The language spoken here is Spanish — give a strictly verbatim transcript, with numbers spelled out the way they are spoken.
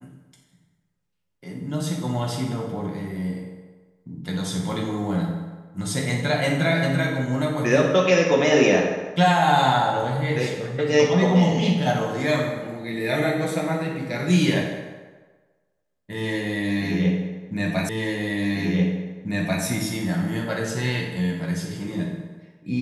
eh, no sé cómo decirlo, por, eh, pero se pone muy buena. No sé, entra, entra, entra como una Le da cuestión. un toque de comedia. Claro, es Le eso, da un es toque eso. Lo de pone como comedia. pícaro, digamos, como que le da una cosa más de picardía. Eh, Sí, me parece, eh, me parece, sí, sí, a mí me parece, eh, me parece genial.